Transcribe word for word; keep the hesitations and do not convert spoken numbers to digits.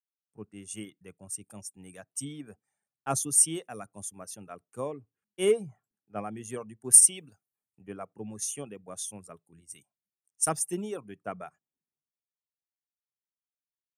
protéger des conséquences négatives associées à la consommation d'alcool et, dans la mesure du possible, de la promotion des boissons alcoolisées. S'abstenir de tabac.